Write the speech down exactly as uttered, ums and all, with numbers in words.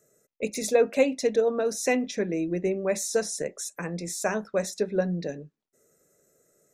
It is located almost centrally within West Sussex and is south-west of London.